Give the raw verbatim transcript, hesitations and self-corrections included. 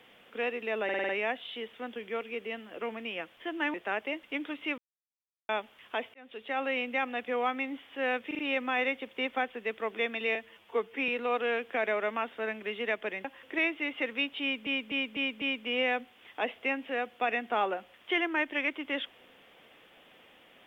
lucrările la Iași și Sfântul Gheorghe din România. Sunt mai multe, inclusiv asistent socială îndeamnă pe oameni să fie mai receptivi față de problemele copiilor care au rămas fără îngrijirea părinților. Creeze servicii de, de, de, de, de asistență parentală. Cele mai pregătite